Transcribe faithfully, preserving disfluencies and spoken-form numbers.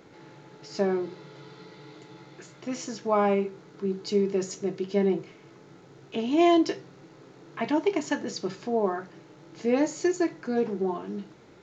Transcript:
So this is why we do this in the beginning. And I don't think I said this before, this is a good one